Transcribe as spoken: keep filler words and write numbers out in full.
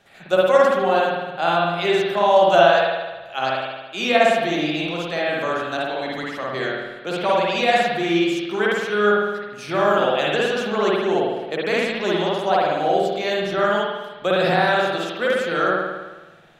The first one um, is called uh, uh, E S V, English Standard Version. That's what we preach from here. But it's called the E S V Scripture Journal. And this is really cool. It basically looks like a moleskin journal, but it has the Scripture